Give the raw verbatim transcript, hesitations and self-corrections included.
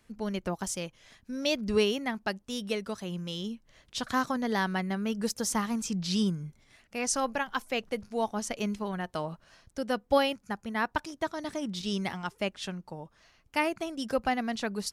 po nito kasi midway ng pagtigil ko kay May, tsaka ko nalaman na may gusto sa akin si Jean. Kaya sobrang affected po ako sa info na to, to the point na pinapakita ko na kay Jean ang affection ko kahit na hindi ko pa naman siya gusto